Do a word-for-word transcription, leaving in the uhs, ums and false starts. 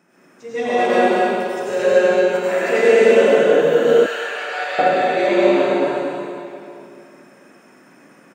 接下来呢，这个这个给我们